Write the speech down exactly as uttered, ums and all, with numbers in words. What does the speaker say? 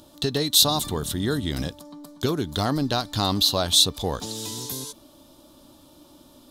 up-to-date software for your unit, go to garmin dot com slash support.